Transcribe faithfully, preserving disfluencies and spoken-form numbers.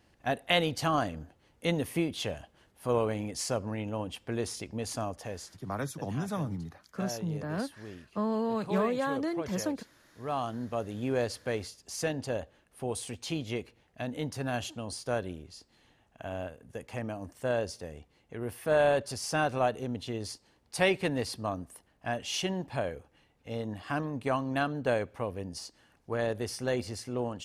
At any time in the future, following its submarine launch ballistic missile test. 말할 수가 없는 상황입니다. 그렇습니다. 어, 여야는 대선 run by the U S-based Center for Strategic and International Studies uh, that came out on Thursday. It referred to satellite images taken this month at Sinpo in Hamgyongnam-do province, where this latest launch